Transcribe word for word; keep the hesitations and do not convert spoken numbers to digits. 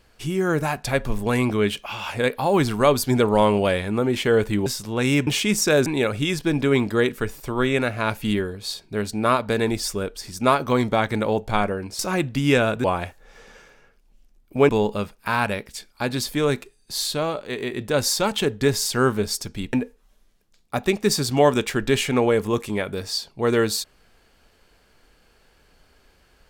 hear that type of language, oh, it always rubs me the wrong way. And let me share with you this lady. She says, you know, he's been doing great for three and a half years. There's not been any slips. He's not going back into old patterns. This idea, why? When of addict, I just feel like so it, it does such a disservice to people. And I think this is more of the traditional way of looking at this, where there's